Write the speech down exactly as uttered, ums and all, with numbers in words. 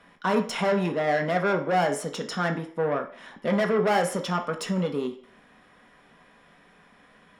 I tell you, there never was such a time before. There never was such opportunity.